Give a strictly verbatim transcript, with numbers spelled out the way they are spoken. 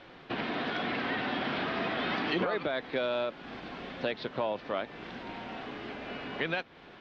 Graybeck uh, takes a call strike. In that